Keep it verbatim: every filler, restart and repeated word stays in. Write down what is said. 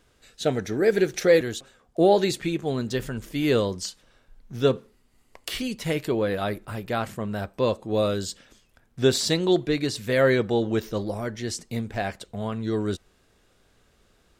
Some are derivative traders. All these people in different fields. The key takeaway I, I got from that book was the single biggest variable with the largest impact on your results